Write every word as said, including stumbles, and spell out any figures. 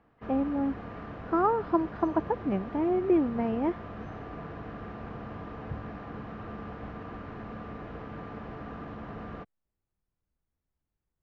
Em, ơ, khó không không có thích những cái điều này á.